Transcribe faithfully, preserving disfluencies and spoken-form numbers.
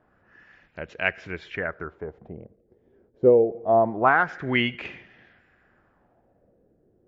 That's Exodus chapter fifteen. So um, last week,